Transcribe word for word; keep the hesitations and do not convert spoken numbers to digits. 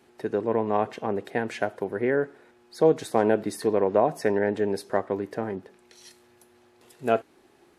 to the little notch on the camshaft over here. So just line up these two little dots and your engine is properly timed. Now